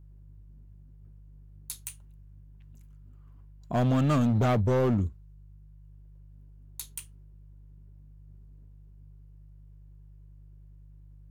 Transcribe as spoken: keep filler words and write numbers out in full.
Ọmọ náà ń gbá bọ́ọ̀lù.